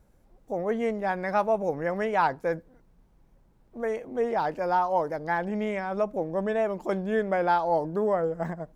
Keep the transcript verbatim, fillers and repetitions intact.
ผมก็ยืนยันนะครับว่าผมยังไม่อยากจะไม่ไม่อยากจะลาออกจากงานที่นี่ครับแล้วผมก็ไม่ได้เป็นคนยื่นใบลาออกด้วย